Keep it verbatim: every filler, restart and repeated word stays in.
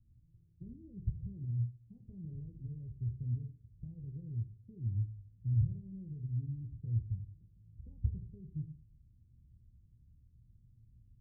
When you're in Tacoma, hop on the light rail system, which, by the way, is free, and head on over to Union Station. Stop at the station